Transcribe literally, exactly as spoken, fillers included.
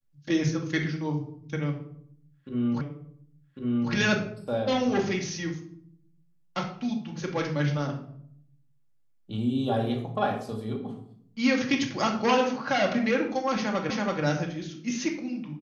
ver sendo feito de novo, entendeu? Hum, Porque ele era hum, tão certo. ofensivo a tudo que você pode imaginar. E aí é complexo, viu? E eu fiquei tipo, agora eu fico, cara, primeiro, como eu achava, gra- achava graça disso, e segundo,